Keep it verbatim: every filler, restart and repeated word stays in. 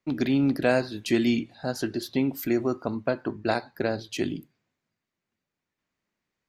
Green grass jelly has a distinct flavor compared to black grass jelly.